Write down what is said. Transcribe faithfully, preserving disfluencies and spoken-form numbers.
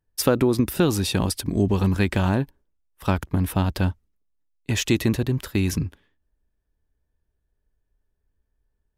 Zwei Dosen Pfirsiche aus dem oberen Regal?« fragt mein Vater. Er steht hinter dem Tresen.